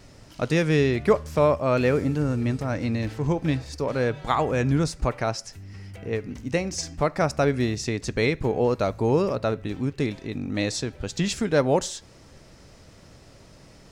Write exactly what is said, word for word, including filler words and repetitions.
Og det har vi gjort for at lave intet mindre end et forhåbentlig stort brag af nytårspodcast. I dagens podcast der vil vi se tilbage på året, der er gået, og der vil blive uddelt en masse prestigefyldte awards.